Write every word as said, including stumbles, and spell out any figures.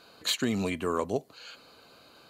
extremely durable.